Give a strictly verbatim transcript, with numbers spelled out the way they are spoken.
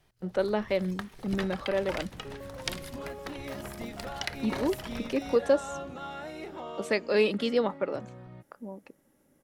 cantarlas en, en mi mejor alemán. ¿Y tú? ¿Qué, qué escuchas? O sea, ¿en qué idiomas, perdón? Como que...